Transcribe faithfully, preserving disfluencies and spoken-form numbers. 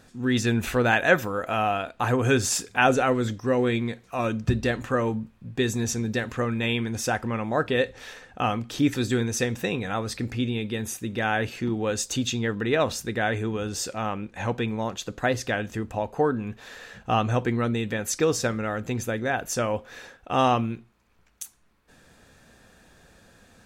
reason for that ever. Uh, I was, as I was growing uh, the DentPro business and the DentPro name in the Sacramento market, um, Keith was doing the same thing. And I was competing against the guy who was teaching everybody else, the guy who was um, helping launch the price guide through Paul Corden, um, helping run the advanced skills seminar and things like that. So, um,